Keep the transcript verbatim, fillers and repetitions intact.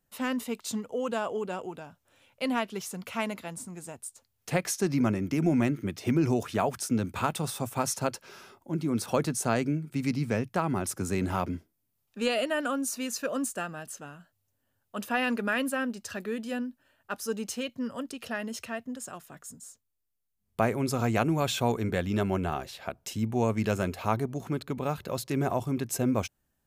Fanfiction oder, oder, oder. Inhaltlich sind keine Grenzen gesetzt. Texte, die man in dem Moment mit himmelhoch jauchzendem Pathos verfasst hat und die uns heute zeigen, wie wir die Welt damals gesehen haben. Wir erinnern uns, wie es für uns damals war und feiern gemeinsam die Tragödien, Absurditäten und die Kleinigkeiten des Aufwachsens. Bei unserer Januarschau im Berliner Monarch hat Tibor wieder sein Tagebuch mitgebracht, aus dem er auch im Dezember